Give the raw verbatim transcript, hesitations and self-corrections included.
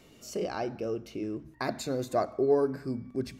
say I go to atenos dot org, who which